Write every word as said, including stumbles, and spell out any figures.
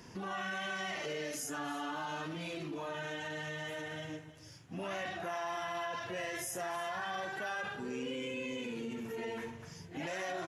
Moi et zami moi, moi pas ça ka privé, les